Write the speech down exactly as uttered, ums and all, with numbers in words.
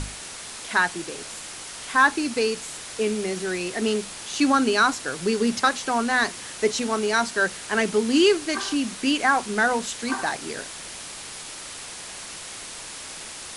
Kathy Bates. Kathy Bates in Misery. I mean, she won the Oscar. We we touched on that, that she won the Oscar. And I believe that she beat out Meryl Streep that year.